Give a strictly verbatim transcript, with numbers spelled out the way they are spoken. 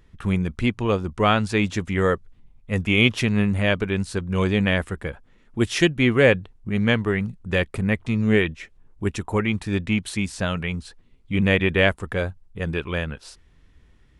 between the people of the Bronze Age of Europe and the ancient inhabitants of northern Africa, which should be read remembering that connecting ridge, which according to the deep-sea soundings united Africa and Atlantis.